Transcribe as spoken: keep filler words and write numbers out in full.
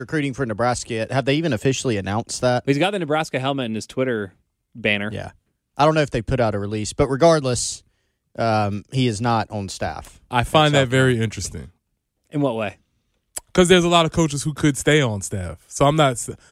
recruiting for Nebraska yet. Have they even officially announced that? He's got the Nebraska helmet in his Twitter banner. Yeah. I don't know if they put out a release, but regardless, um, he is not on staff. I find that very interesting. In what way? Because there's a lot of coaches who could stay on staff. So I'm not